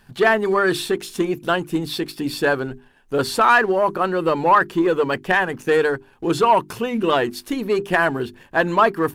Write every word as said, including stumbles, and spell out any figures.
January sixteenth, nineteen sixty-seven, the sidewalk under the marquee of the Mechanic Theater was all Klieg lights, T V cameras, and microphones.